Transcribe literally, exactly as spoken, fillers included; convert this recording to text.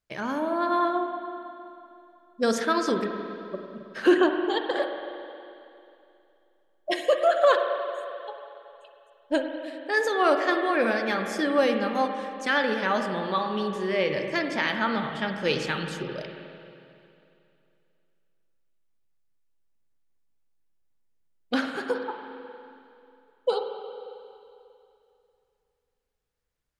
啊，有仓鼠跟但是我有看过有人养刺猬，然后家里还有什么猫咪之类的，看起来它们好像可以相处诶。